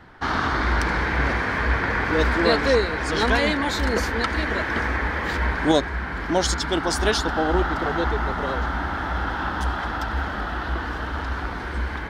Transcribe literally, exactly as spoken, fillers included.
Нет, ты на моей машине смотри, брат. Вот. Можете теперь посмотреть, что поворотник работает направо.